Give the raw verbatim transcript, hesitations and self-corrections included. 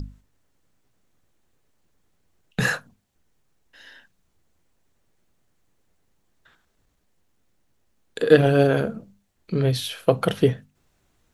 آه مش فكر فيها.